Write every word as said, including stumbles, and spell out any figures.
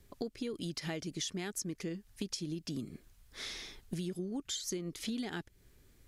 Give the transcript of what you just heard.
Opioidhaltige Schmerzmittel wie Tilidin. Wie Ruth sind viele Ab